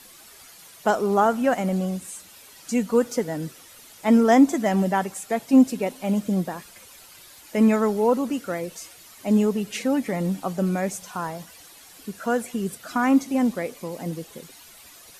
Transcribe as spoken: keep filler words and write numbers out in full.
But love your enemies, do good to them, and lend to them without expecting to get anything back. Then your reward will be great, and you will be children of the Most High, because he is kind to the ungrateful and wicked.